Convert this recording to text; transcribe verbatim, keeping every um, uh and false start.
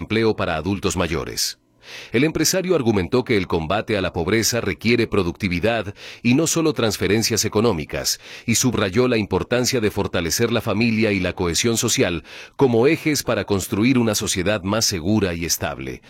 empleo para adultos mayores. El empresario argumentó que el combate a la pobreza requiere productividad y no solo transferencias económicas, y subrayó la importancia de fortalecer la familia y la cohesión social como ejes para construir una sociedad más segura y estable.